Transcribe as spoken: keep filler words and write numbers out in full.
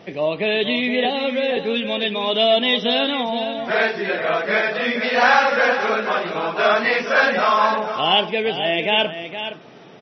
Quand que du village, tout le monde demande donner ce nom. Je dis quand que du village, tout le monde demande donner ce nom. Parce que je sais car